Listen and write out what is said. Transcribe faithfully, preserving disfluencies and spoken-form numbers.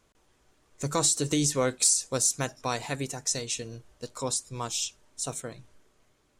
The cost of these works was met by heavy taxation that caused much suffering.